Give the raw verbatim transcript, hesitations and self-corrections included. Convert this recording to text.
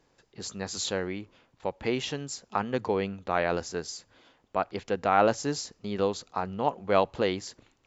is necessary for patients undergoing dialysis, but if the dialysis needles are not well placed,